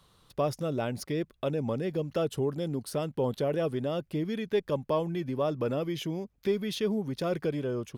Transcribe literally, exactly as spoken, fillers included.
આસપાસના લેન્ડસ્કેપ અને મને ગમતા છોડને નુકસાન પહોંચાડ્યા વિના કેવી રીતે કમ્પાઉન્ડની દિવાલ બનાવીશું તે વિશે હું વિચાર કરી રહ્યો છું.